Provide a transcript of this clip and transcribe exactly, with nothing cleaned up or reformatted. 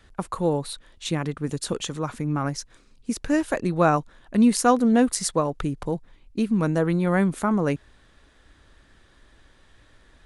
Of course, she added with a touch of laughing malice, he's perfectly well, and you seldom notice well people, even when they're in your own family.